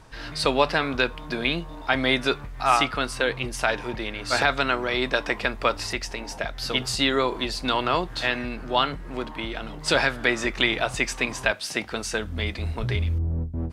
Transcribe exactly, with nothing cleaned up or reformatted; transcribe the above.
So what I ended up doing, I made a ah. sequencer inside Houdini. So I have an array that I can put sixteen steps. So each zero is no note and one would be a note. So I have basically a sixteen step sequencer made in Houdini.